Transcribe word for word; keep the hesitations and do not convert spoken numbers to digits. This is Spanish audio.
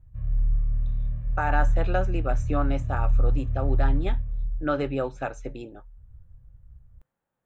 Para hacer las libaciones a Afrodita Urania no debía usarse vino.